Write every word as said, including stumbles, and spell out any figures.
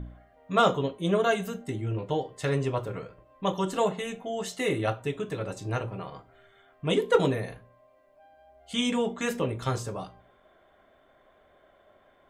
まあこのイノライズっていうのとチャレンジバトル。まあこちらを並行してやっていくって形になるかな。まあ言ってもね、ヒーロークエストに関しては、